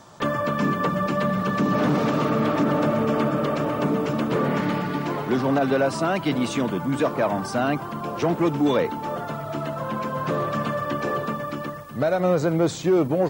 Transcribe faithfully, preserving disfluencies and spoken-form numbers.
Le journal de la cinq, édition de douze heures quarante-cinq, Jean-Claude Bourret. Madame, mademoiselle, monsieur, bonjour.